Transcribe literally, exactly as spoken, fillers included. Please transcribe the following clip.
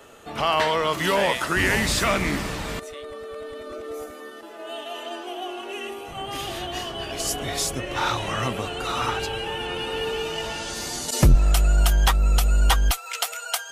Power of your creation! Is this the power of a god?